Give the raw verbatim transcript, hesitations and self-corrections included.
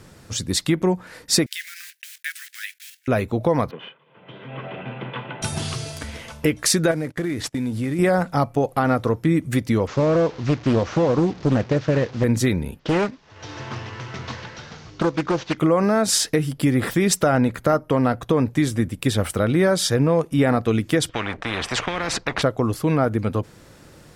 της Κύπρου σε κείμενο του Ευρωπαϊκού Λαϊκού Κόμματος. εξήντα νεκροί στην Ιγυρία από ανατροπή βιτιοφόρου, βιτιοφόρου που μετέφερε βενζίνη. Και τροπικός κυκλώνας έχει κηρυχθεί στα ανοιχτά των ακτών της Δυτικής Αυστραλίας, ενώ οι ανατολικές πολιτείες της χώρας εξακολουθούν να αντιμετωπίζουν